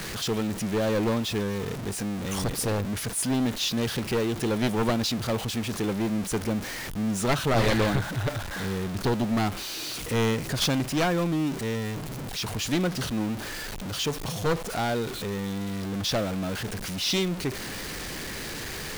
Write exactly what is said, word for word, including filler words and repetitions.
לחשוב על נתיבי איילון שבעצם מפצלים את שני חלקי העיר תל אביב. רוב האנשים בכלל חושבים שתל אביב נמצאת גם מזרח לאיילון, בתור דוגמה. כך שהנטייה היום היא, כשחושבים על תכנון, לחשוב פחות על, למשל, על מערכת הכבישים,